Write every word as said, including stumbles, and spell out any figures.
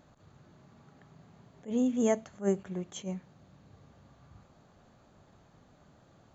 привет выключи